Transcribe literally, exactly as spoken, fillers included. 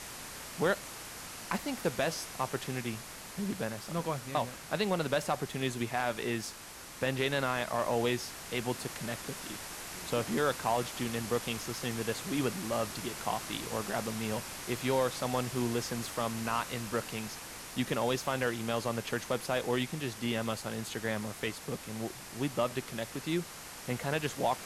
Where I think the best opportunity, maybe Ben has No, go ahead. Yeah, oh, yeah. I think one of the best opportunities we have is Ben, Jane, and I are always able to connect with you. So if you're a college student in Brookings listening to this, we would love to get coffee or grab a meal. If you're someone who listens from not in Brookings, you can always find our emails on the church website, or you can just D M us on Instagram or Facebook, and we'd love to connect with you and kind of just walk